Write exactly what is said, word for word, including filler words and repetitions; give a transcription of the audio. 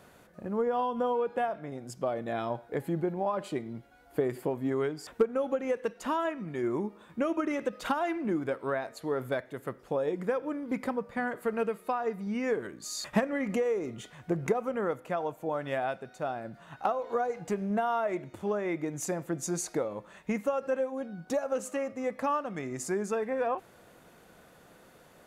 And we all know what that means by now, if you've been watching, faithful viewers. But nobody at the time knew, nobody at the time knew that rats were a vector for plague. That wouldn't become apparent for another five years. Henry Gage, the governor of California at the time, outright denied plague in San Francisco. He thought that it would devastate the economy, so he's like, you know,